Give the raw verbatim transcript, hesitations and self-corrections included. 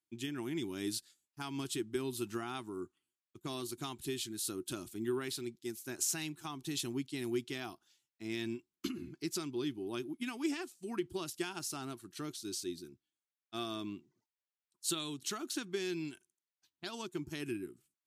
in general anyways, how much it builds a driver because the competition is so tough. And you're racing against that same competition week in and week out. And it's unbelievable. Like, you know, we have forty plus guys sign up for trucks this season. Um, so trucks have been hella competitive